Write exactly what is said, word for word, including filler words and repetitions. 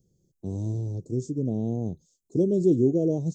아 그러시구나. 그러면 이제 요가를 하시